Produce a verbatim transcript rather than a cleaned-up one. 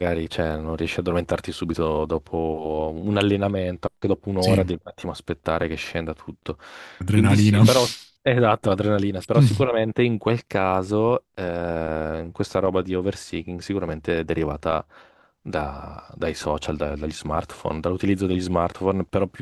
magari cioè, non riesci a addormentarti subito dopo un allenamento, anche dopo un'ora Sì, devi un attimo aspettare che scenda tutto. Quindi sì, adrenalina. però esatto, adrenalina, però sicuramente in quel caso, eh, in questa roba di overseeking, sicuramente è derivata da- dai social, da- dagli smartphone, dall'utilizzo degli smartphone, però più